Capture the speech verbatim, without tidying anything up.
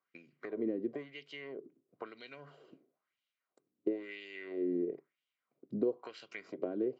Pero mira, yo te diría que por lo menos eh, dos cosas principales